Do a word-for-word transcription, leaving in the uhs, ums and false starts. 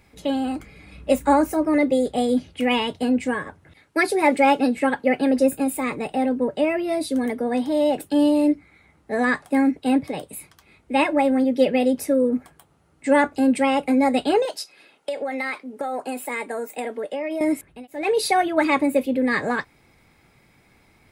And it's also going to be a drag and drop. Once you have drag and drop your images inside the editable areas, you want to go ahead and lock them in place. That way, when you get ready to drop and drag another image, it will not go inside those editable areas. And so let me show you what happens if you do not lock.